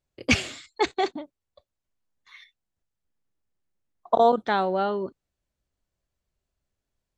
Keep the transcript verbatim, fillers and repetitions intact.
Ô trời ơi,